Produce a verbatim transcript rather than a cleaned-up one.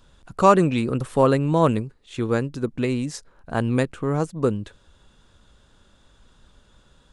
Accordingly, on the following morning, she went to the place and met her husband.